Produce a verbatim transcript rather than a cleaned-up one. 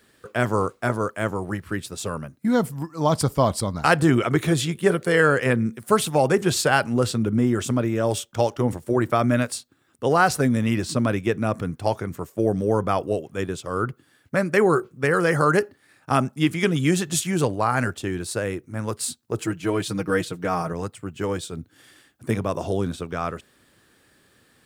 ever, ever, ever re-preach the sermon. You have lots of thoughts on that. I do, because you get up there and first of all, they just sat and listened to me or somebody else talk to them for forty-five minutes. The last thing they need is somebody getting up and talking for four more about what they just heard. Man, they were there. They heard it. Um, if you're going to use it, just use a line or two to say, man, let's, let's rejoice in the grace of God, or let's rejoice and think about the holiness of God. Or